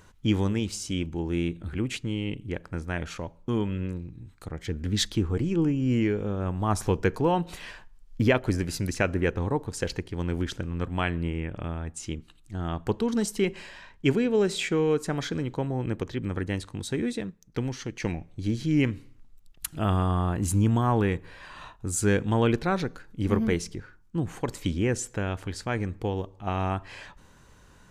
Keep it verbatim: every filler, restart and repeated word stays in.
І вони всі були глючні, як не знаю що. Коротше, двіжки горіли, масло текло. Якось до вісімдесят дев'ятого року все ж таки вони вийшли на нормальні ці потужності. І виявилось, що ця машина нікому не потрібна в Радянському Союзі. Тому що чому? Її а, знімали з малолітражок європейських. Mm-hmm. Ну, Ford Fiesta, Volkswagen Polo. А